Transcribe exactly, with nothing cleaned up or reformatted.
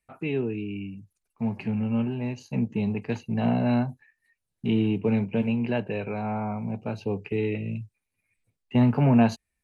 rápido y como que uno no les entiende casi nada. Y por ejemplo en Inglaterra me pasó que tienen como una